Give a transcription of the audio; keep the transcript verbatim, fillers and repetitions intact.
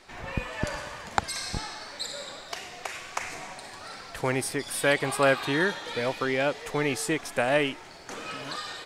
twenty-six seconds left here. Belfry up twenty-six to eight.